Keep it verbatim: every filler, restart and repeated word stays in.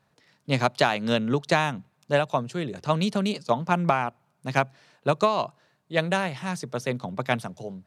เนี่ยครับจ่ายเงินลูกจ้างได้รับความช่วยเหลือเท่านี้เท่านี้ สองพัน บาทนะครับแล้วก็ยังได้ ห้าสิบเปอร์เซ็นต์ ของประกันสังคม